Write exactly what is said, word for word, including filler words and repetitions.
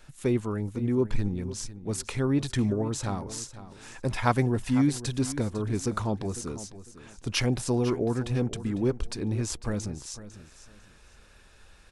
favoring the new opinions, was carried to Moore's house, and having refused to discover his accomplices, the Chancellor ordered him to be whipped in his presence.